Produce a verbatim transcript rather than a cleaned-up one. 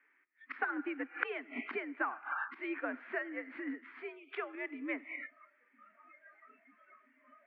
上帝的殿建造是一个圣人，是新旧约里面